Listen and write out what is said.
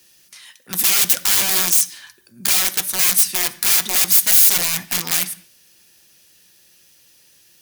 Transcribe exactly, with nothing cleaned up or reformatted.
In faith, always go with the philosophy of God loves the sinner and life